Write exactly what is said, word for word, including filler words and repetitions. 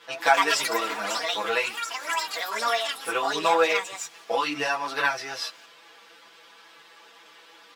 alcaldes y gobernadores por ley. Pero uno ve, pero uno ve hoy le damos gracias